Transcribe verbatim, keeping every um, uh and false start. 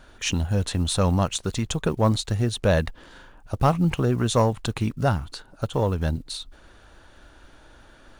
action hurt him so much that he took at once to his bed, apparently resolved to keep that, at all events.